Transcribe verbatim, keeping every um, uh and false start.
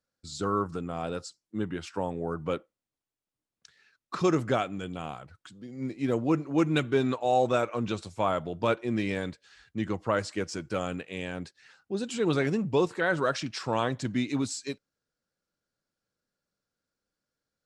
deserve the nod. That's maybe a strong word, but could have gotten the nod. You know, wouldn't wouldn't have been all that unjustifiable. But in the end, Nico Price gets it done. And what was interesting was like I think both guys were actually trying to be. It was it.